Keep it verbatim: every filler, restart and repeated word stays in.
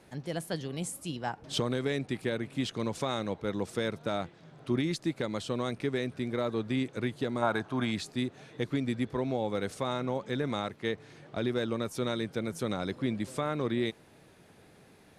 durante la stagione estiva. Sono eventi che arricchiscono Fano per l'offerta turistica, ma sono anche eventi in grado di richiamare turisti e quindi di promuovere Fano e le Marche a livello nazionale e internazionale. Quindi Fano rientra